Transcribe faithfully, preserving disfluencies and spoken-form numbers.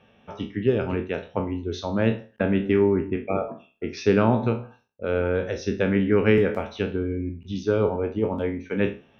particulière. On était à trois mille deux cents mètres, la météo était pas excellente, euh, elle s'est améliorée à partir de dix heures, on va dire. On a eu une fenêtre